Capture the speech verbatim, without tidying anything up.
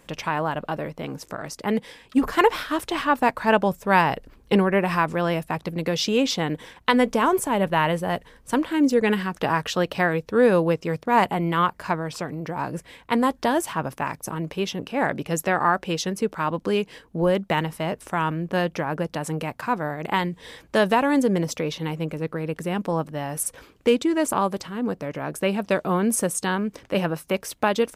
to try a lot of other things first. And you kind of have to have that credible threat in order to have really effective negotiation. And the downside of that is that sometimes you're going to have to actually carry through with your threat and not cover certain drugs. And that does have effects on patient care because there are patients who probably would benefit from the drug that doesn't get covered. And the Veterans Administration, I think, is a great example of this. They do this all the time with their drugs. They have their own system. They have a fixed budget